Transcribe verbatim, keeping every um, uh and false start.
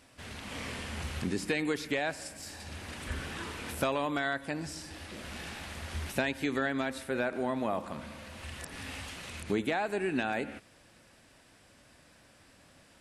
Distinguished guests, fellow Americans, thank you very much for that warm welcome. We gather tonight